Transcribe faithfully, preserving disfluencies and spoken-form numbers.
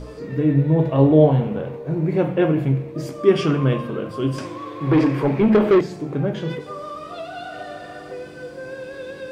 They're not alone in that. And we have everything especially made for that. So it's basic from interface to connections.